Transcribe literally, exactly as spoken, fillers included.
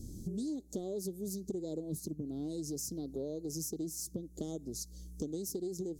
minha causa vos entregarão aos tribunais e às sinagogas e sereis espancados, também sereis levados